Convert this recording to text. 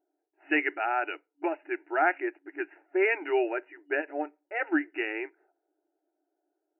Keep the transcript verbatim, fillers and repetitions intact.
Say goodbye to busted brackets because FanDuel lets you bet on every game